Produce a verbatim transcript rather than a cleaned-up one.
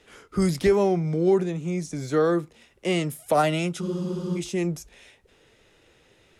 who's given him more than he's deserved in financial situations.